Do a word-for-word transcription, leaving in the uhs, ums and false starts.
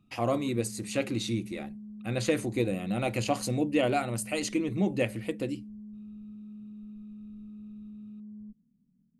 حرامي بس بشكل شيك يعني. انا شايفه كده يعني، انا كشخص مبدع لا انا ما استحقش كلمه مبدع في الحته دي.